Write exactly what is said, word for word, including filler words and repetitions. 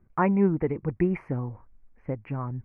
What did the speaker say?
"I knew that it would be so," said John.